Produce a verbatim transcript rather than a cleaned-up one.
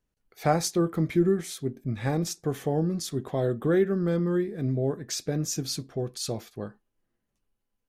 Faster computers with enhanced performance require greater memory and more expensive support software.